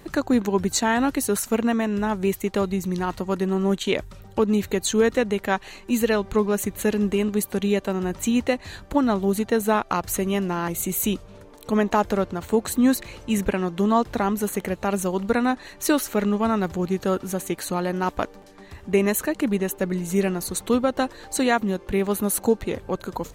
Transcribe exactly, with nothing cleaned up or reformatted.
Како и вообичаено, ќе се осврнеме на вестите од изминатово деноноќие. Од нив ќе чуете дека Израел прогласи црн ден во историјата на нациите по налозите за апсење на Ай Си Си. Коментаторот на Fox News, избран од Доналд Трамп за секретар за одбрана, се осврнува на наводите за сексуален напад. Денеска ќе биде стабилизирана состојбата со јавниот превоз на Скопје, откако